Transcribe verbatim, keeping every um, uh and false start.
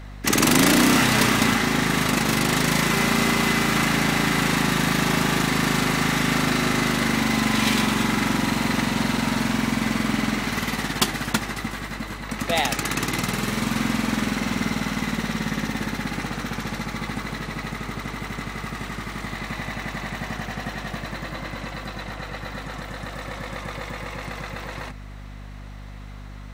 Bad.